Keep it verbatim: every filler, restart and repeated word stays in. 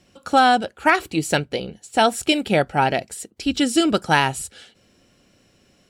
Book club, craft you something, sell skincare products, teach a Zumba class.